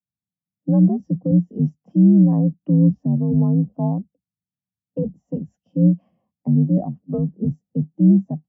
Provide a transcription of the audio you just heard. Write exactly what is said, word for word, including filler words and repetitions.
Number sequence is T nine two seven one four eight six K and date of birth is eighteenth September